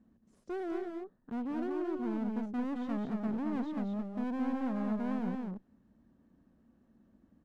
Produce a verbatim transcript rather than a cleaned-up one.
Still, I had already had this notion of an Englishman fading in the world out.